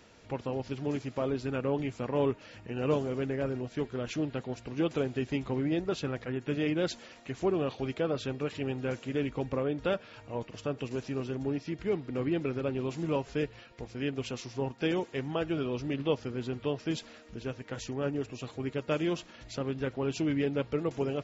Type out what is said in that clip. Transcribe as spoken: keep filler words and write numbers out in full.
Portavoces municipales de Narón y Ferrol. En Narón, el B N G denunció que la Xunta construyó treinta y cinco viviendas en la calle Telleiras que fueron adjudicadas en régimen de alquiler y compraventa a otros tantos vecinos del municipio en noviembre del año dos mil once, procediéndose a su sorteo en mayo de dos mil doce. Desde entonces, desde hace casi un año, estos adjudicatarios saben ya cuál es su vivienda, pero no pueden